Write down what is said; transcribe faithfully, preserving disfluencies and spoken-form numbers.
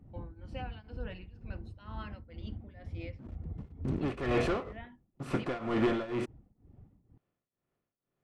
o no sé, hablando sobre libros que me gustaban o películas y eso. ¿Y qué eso? Se te da muy bien la edición.